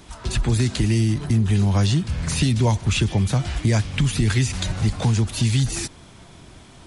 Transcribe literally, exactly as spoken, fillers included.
Supposé qu'elle ait une blénorragie, s'il doit accoucher comme ça, il y a tous ces risques de conjonctivite.